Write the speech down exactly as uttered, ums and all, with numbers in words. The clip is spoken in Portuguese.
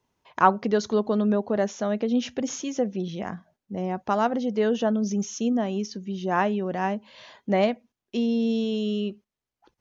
Algo que Deus colocou no meu coração é que a gente precisa vigiar, né? A palavra de Deus já nos ensina isso, vigiar e orar, né? E